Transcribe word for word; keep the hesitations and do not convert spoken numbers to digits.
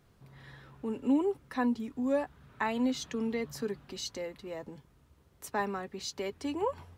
Und nun kann die Uhr eine Stunde zurückgestellt werden. Zweimal bestätigen.